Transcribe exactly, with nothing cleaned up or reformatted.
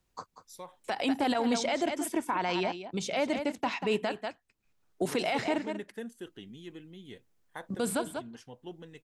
صح. فانت لو مش قادر تصرف عليا، مش قادر تفتح بيتك، وفي الاخر انك تنفقي مية بالمية حتى بالظبط، مش مطلوب منك